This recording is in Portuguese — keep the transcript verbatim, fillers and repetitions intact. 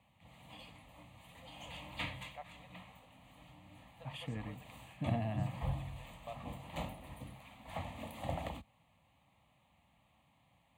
Cachoeira.